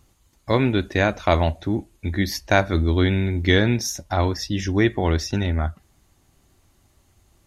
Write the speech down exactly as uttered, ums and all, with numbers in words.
Homme de théâtre avant tout, Gustav Gründgens a aussi joué pour le cinéma.